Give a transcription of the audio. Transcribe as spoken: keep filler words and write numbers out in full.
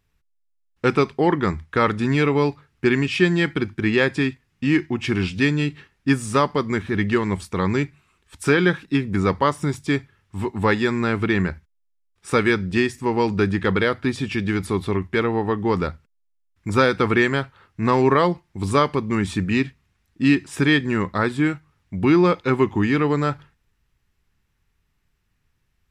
Этот орган координировал перемещение предприятий и учреждений из западных регионов страны в целях их безопасности в военное время. Совет действовал до декабря тысяча девятьсот сорок первого года. За это время на Урал, в Западную Сибирь и Среднюю Азию было эвакуировано